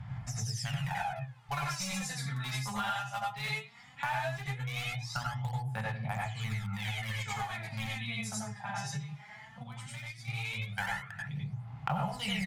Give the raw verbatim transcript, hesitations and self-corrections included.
This is Suncat. What I've seen since we released the last update has given me some hope that it actually may join the community in some capacity, which makes me very happy. I won't say